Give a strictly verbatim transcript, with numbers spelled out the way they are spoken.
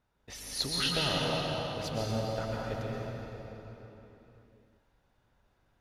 ist so stark, dass man danach hätte.